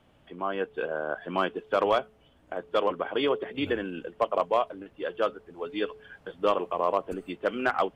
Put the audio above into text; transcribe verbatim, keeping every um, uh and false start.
حمايه حمايه الثروه الثروه البحريه، وتحديدا الفقره باء التي اجازت الوزير اصدار القرارات التي تمنع او